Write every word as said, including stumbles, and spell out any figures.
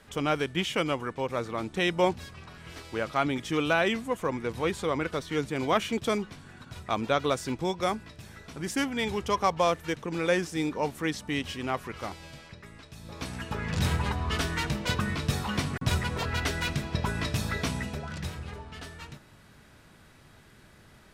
to another edition of Reporters Roundtable. We are coming to you live from the Voice of America studios in Washington. I'm Douglas Mpuga. This evening we'll talk about the criminalizing of free speech in Africa.